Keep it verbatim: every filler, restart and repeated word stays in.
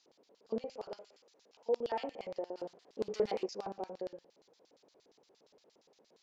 only for the home line and the internet is one bundle.